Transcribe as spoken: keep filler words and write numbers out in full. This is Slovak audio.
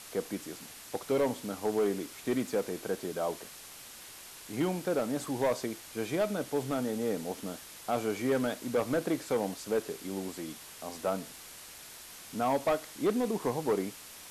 skepticizmu, o ktorom sme hovorili v štyridsiatej tretej dávke. Hume teda nesúhlasí, že žiadne poznanie nie je možné a že žijeme iba v Matrixovom svete ilúzií a zdaní. Naopak, jednoducho hovorí,